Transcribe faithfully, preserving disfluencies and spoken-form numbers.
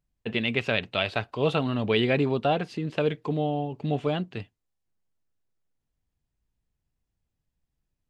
Se tiene que saber todas esas cosas. Uno no puede llegar y votar sin saber cómo, cómo fue antes.